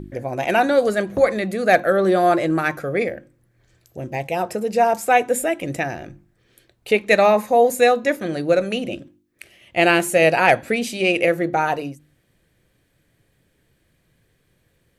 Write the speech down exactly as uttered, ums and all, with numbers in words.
on that. And I knew it was important to do that early on in my career. Went back out to the job site the second time. Kicked it off wholesale differently with a meeting. And I said, I appreciate everybody